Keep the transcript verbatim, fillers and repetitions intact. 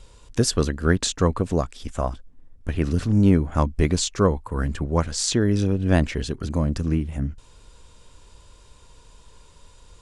This was a great stroke of luck, he thought, but he little knew how big a stroke or into what a series of adventures it was going to lead him.